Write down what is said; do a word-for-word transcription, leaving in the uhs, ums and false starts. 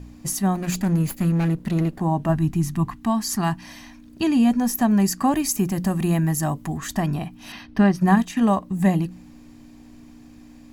sve ono što niste imali priliku obaviti zbog posla ili jednostavno iskoristite to vrijeme za opuštanje. To je značilo veliko